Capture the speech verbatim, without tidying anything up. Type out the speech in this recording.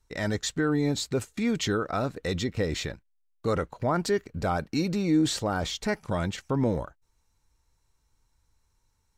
and experience the future of education. Go to quantic dot e d u slash TechCrunch for more.